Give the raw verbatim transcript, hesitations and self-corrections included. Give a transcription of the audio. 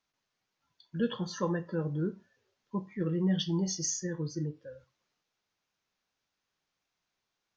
Deux transformateurs de procurent l'énergie nécessaire aux émetteurs.